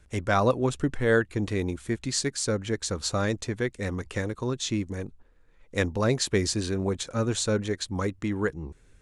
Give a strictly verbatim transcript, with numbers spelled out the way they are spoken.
A ballot was prepared containing fifty-six subjects of scientific and mechanical achievement and blank spaces in which other subjects might be written.